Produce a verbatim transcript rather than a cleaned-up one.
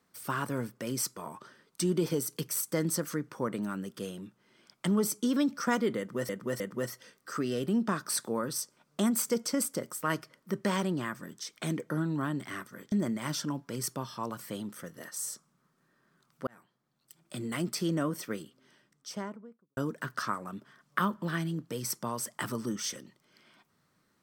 father of baseball, due to his extensive reporting on the game, and was even credited with it, with it, with creating box scores and statistics like the batting average and earned run average in the National Baseball Hall of Fame for this. Well, in nineteen oh three, Chadwick wrote a column outlining baseball's evolution